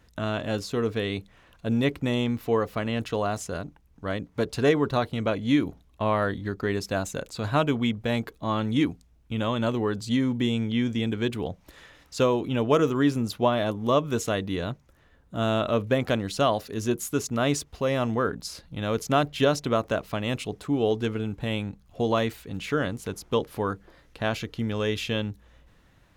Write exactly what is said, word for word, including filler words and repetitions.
uh, as sort of a, a nickname for a financial asset, right? But today we're talking about you are your greatest asset. So how do we bank on you? You know, in other words, you being you, the individual. So, you know, what are the reasons why I love this idea uh, of bank on yourself is it's this nice play on words. You know, it's not just about that financial tool, dividend-paying whole life insurance that's built for cash accumulation.